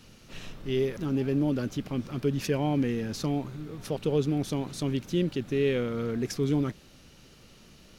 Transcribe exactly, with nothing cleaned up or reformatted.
Et un événement d'un type un, un peu différent, mais sans, fort heureusement sans, sans victime, qui était euh, l'explosion d'un